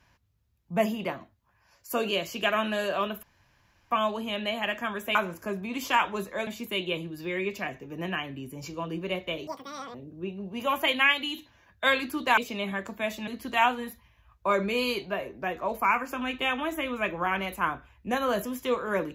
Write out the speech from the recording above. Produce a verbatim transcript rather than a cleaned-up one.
but he don't. So yeah, she got on the on the phone with him. They had a conversation because Beauty Shop was early. She said, yeah, he was very attractive in the nineties, and she gonna leave it at that. Yeah, we we gonna say nineties, early two thousands in her confession, early two thousands or mid like like oh five or something like that. I want to say it was like around that time. Nonetheless, it was still early.